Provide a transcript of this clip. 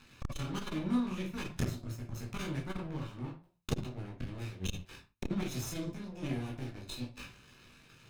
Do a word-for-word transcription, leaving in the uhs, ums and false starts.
cioè magari non riflette su queste cose, prende per buono tutto quello che noi invece sente il dire a crederci